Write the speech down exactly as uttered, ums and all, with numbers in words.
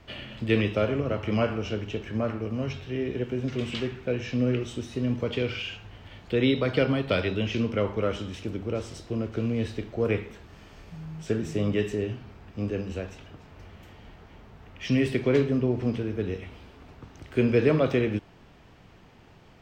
demnitarilor, a primarilor și a viceprimarilor noștri, reprezintă un subiect pe care și noi îl susținem cu aceeași tărie, ba chiar mai tare, dânsii nu prea au curaj să deschidă gura să spună că nu este corect să li se înghețe indemnizațiile. Și nu este corect din două puncte de vedere. Când vedem la televizor